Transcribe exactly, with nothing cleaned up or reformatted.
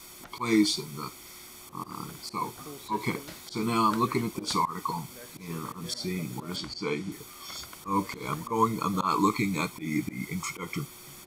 place, and the, uh, so, okay, so now I'm looking at this article, and I'm seeing, what does it say here? Okay, I'm going, I'm not looking at the, the introductory